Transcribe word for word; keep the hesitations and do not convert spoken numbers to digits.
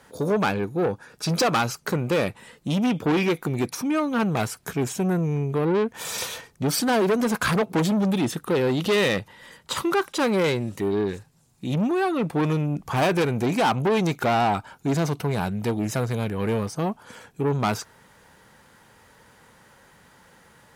그거 말고 진짜 마스크인데 입이 보이게끔 이게 투명한 마스크를 쓰는 걸 뉴스나 이런 데서 간혹 보신 분들이 있을 거예요. 이게 청각장애인들 입 모양을 보는 봐야 되는데 이게 안 보이니까 의사소통이 안 되고 일상생활이 어려워서 이런 마스크